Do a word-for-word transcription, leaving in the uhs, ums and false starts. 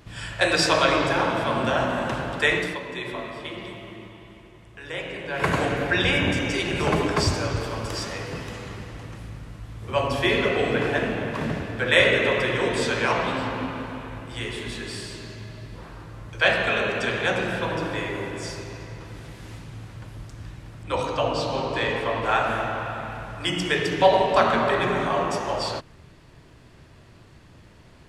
En de Samaritaan vandaag, op het eind van het evangelie, lijken daar compleet tegenovergesteld van te zijn. Want velen onder hen belijden dat de Joodse rabbi Jezus is. Werkelijk de redder van de wereld. Nochtans wordt hij vandaag niet met palmtakken binnengehaald als